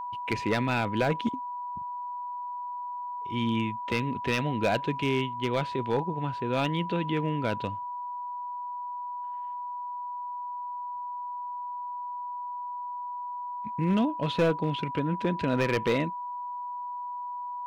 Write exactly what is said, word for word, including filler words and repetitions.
que se llama Blacky. Y ten, tenemos un gato que llegó hace poco, como hace dos añitos llegó un gato. No, o sea, como sorprendentemente, no, de repente